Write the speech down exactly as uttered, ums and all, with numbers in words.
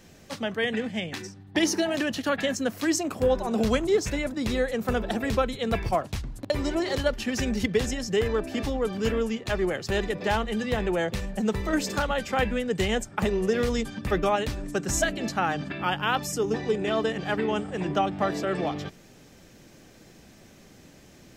my brand new Hanes. Basically, I'm gonna do a TikTok dance in the freezing cold on the windiest day of the year in front of everybody in the park. I literally ended up choosing the busiest day where people were literally everywhere, so I had to get down into the underwear, and the first time I tried doing the dance, I literally forgot it, but the second time, I absolutely nailed it, and everyone in the dog park started watching.